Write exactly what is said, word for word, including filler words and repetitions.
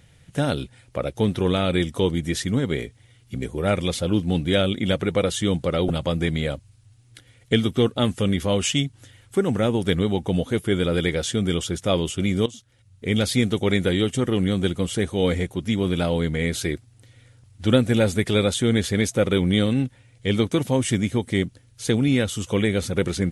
tal para controlar el COVID diecinueve y mejorar la salud mundial y la preparación para una pandemia. El doctor Anthony Fauci fue nombrado de nuevo como jefe de la delegación de los Estados Unidos en la ciento cuarenta y ocho reunión del Consejo Ejecutivo de la O M S. Durante las declaraciones en esta reunión, el doctor Fauci dijo que se unía a sus colegas representantes